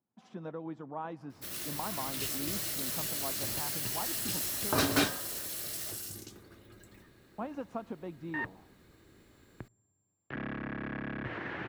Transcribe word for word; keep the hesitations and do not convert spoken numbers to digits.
The question that always arises, in my mind at least, when something like that happens, why do people care? Why is it such a big deal?